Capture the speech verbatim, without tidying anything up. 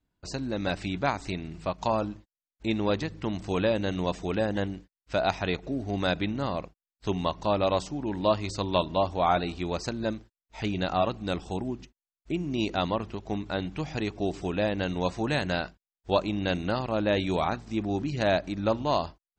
وسلم في بعث فقال: إن وجدتم فلانا وفلانا فأحرقوهما بالنار. ثم قال رسول الله صلى الله عليه وسلم حين أردنا الخروج: إني أمرتكم أن تحرقوا فلانا وفلانا، وإن النار لا يعذب بها إلا الله،